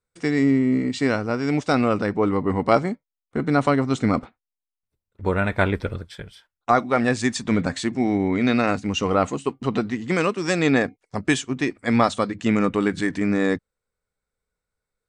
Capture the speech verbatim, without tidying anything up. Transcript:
δεύτερη σειρά. Δηλαδή δεν μου φτάνουν όλα τα υπόλοιπα που έχω πάθει. Πρέπει να φάω και αυτό στη μάπα. Μπορεί να είναι καλύτερο, δεν ξέρεις. Άκουγα μια συζήτηση το μεταξύ που είναι ένας δημοσιογράφος. Το, το, το αντικείμενο του δεν είναι. Θα πεις ότι εμάς το αντικείμενο το legit είναι